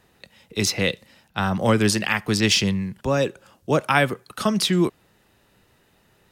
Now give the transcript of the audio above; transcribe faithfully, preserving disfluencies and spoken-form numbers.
is hit, um, or there's an acquisition. But what I've come to